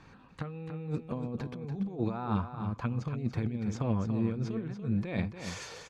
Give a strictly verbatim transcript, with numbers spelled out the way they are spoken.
당, 어, 대통령 후보가 당선이 되면서 이제 연설을 했는데